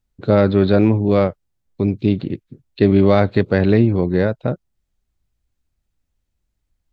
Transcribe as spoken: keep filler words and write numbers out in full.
का जो जन्म हुआ कुंती की के विवाह के पहले ही हो गया था।